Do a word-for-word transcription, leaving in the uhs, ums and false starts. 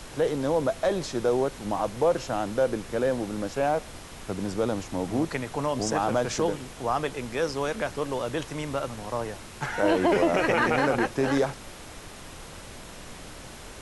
تلاقي ان هو ما قالش دوت وما عبرش عن ده بالكلام وبالمشاعر، فبالنسبه لها مش موجود. ممكن يكون هو مسافر في شغل وعامل انجاز وهو يرجع تقول له قابلت مين بقى من ورايا. ايوه هنا بيبتدي